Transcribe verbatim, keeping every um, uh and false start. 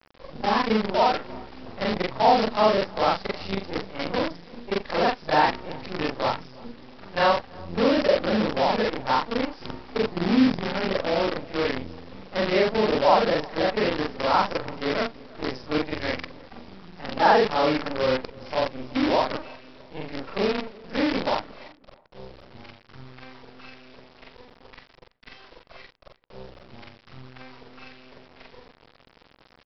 back in the water. And they call the powder glass sheet with angles. It collects back into the glass. Now, notice that when the water evaporates, it leaves behind all impurities. And therefore, the water that is collected in this glass or container is good to drink. And that is how you convert salty seawater into clean drinking water.